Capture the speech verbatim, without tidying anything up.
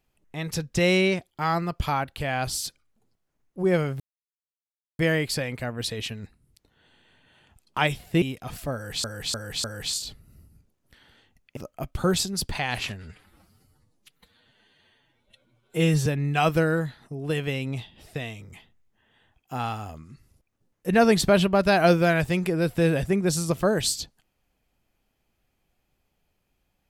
And today on the podcast, we have a very exciting conversation. I think a first, first, first, first. A person's passion is another living thing. Um, nothing special about that other than I think that the, I think this is the first.